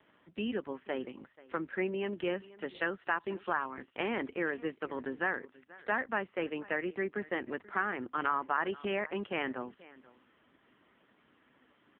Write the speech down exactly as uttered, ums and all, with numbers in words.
Beatable savings, from premium gifts to show-stopping flowers and irresistible desserts. Start by saving thirty-three percent with Prime on all body care and candles.